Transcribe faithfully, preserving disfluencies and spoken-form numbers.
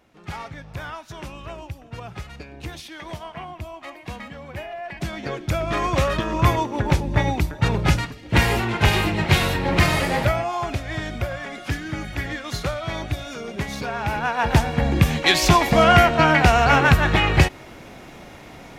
I'll get down so low, kiss you all over from your head to your toe. Don't it make you feel so good inside? It's so fine.